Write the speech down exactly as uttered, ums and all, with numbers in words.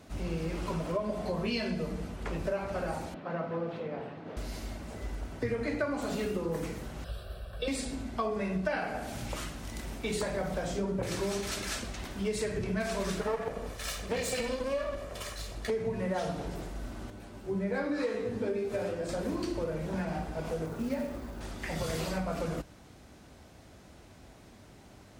eh, como que vamos corriendo detrás para, para poder llegar. Pero ¿qué estamos haciendo hoy? Es aumentar esa captación precoz y ese primer control de ese niño que es vulnerable. Vulnerable desde el punto de vista de la salud, por alguna patología o por alguna patología.